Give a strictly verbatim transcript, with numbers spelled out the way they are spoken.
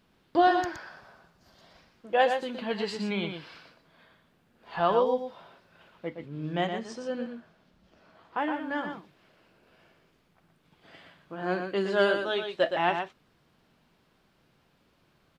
But you guys think I just need help? Like medicine? I don't know. Well, is there like the Af